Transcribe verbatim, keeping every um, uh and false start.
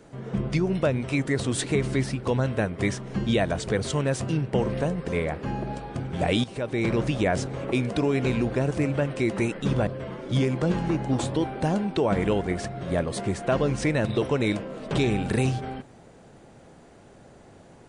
Dio un banquete a sus jefes y comandantes y a las personas importantes. La hija de Herodías entró en el lugar del banquete y bailó. Y el baile gustó tanto a Herodes y a los que estaban cenando con él, que el rey